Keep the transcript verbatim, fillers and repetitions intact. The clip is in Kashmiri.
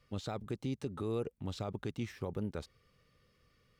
مسابقتی تہٕ غٲر مسابقتی شعبن دست